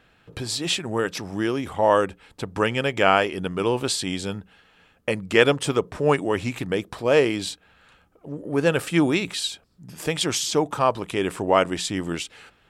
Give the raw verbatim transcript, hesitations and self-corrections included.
position where it's really hard to bring in a guy in the middle of a season and get him to the point where he can make plays within a few weeks. Things are so complicated for wide receivers.